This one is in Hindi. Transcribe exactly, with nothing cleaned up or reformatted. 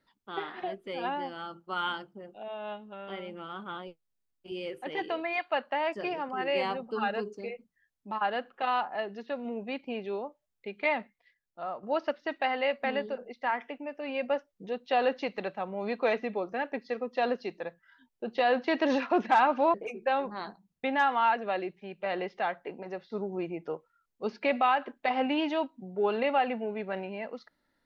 हाँ सही हाँ जवाब, बाघ। हाँ अरे हाँ। वाह, हाँ ये अच्छा, सही है। तुम्हें ये पता है कि चलो ठीक है, हमारे जो अब तुम भारत पूछो। के भारत का अ, जो जो मूवी थी जो, ठीक है, अ, वो सबसे पहले पहले तो हम्म। स्टार्टिंग में तो ये बस जो चलचित्र था, मूवी को ऐसे ही बोलते हैं ना, पिक्चर को चलचित्र। तो चलचित्र जो था वो एकदम अच्छा, हाँ। बिना आवाज वाली थी पहले स्टार्टिंग में जब शुरू हुई थी तो। उसके बाद पहली जो बोलने वाली मूवी बनी है,